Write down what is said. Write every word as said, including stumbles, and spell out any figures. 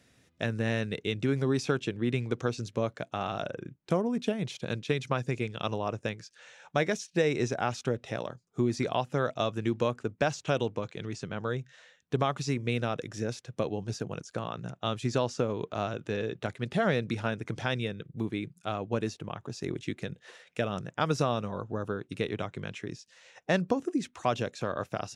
And then in doing the research and reading the person's book, uh, totally changed and changed my thinking on a lot of things. My guest today is Astra Taylor, who is the author of the new book, the best titled book in recent memory, Democracy May Not Exist, But We'll Miss It When It's Gone. Um, she's also uh, the documentarian behind the companion movie, uh, What is Democracy, which you can get on Amazon or wherever you get your documentaries. And both of these projects are, are fascinating.